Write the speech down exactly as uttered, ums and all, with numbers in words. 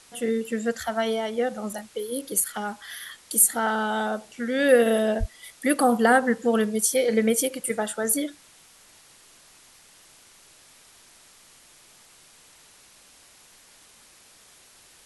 Tu tu veux travailler ailleurs dans un pays qui sera qui sera plus, heu, plus convenable pour le métier le métier que tu vas choisir.